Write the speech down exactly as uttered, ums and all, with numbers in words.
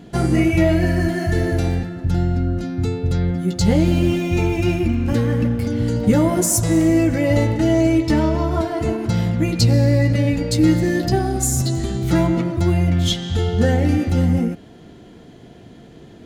The earth, you take back your spirit, they die, returning to the dust from which they came.